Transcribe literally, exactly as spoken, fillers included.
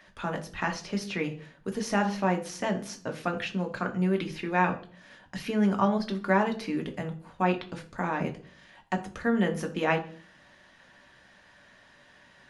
planet's past history with a satisfied sense of functional continuity throughout, a feeling almost of gratitude and quite of pride at the permanence of the idea.